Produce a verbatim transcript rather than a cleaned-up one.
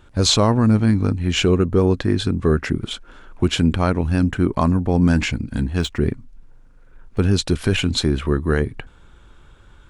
As sovereign of England, he showed abilities and virtues which entitle him to honorable mention in history, but his deficiencies were great.